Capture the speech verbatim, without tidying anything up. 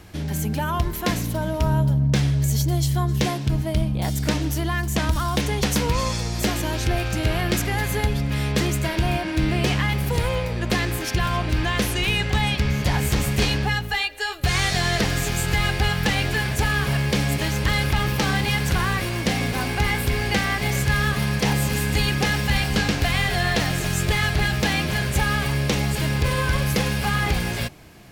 Hast den Glauben fast verloren, hast dich nicht vom Fleck bewegt. Jetzt kommt sie langsam auf dich zu, das Wasser schlägt dir ins Gesicht. Siehst dein Leben wie ein Film, du kannst nicht glauben, dass sie bricht. Das ist die perfekte Welle, das ist der perfekte Tag. Lass dich einfach von ihr tragen, denk am besten gar nicht nach. Das ist die perfekte Welle, das ist der perfekte Tag. Es gibt nur uns zu weit.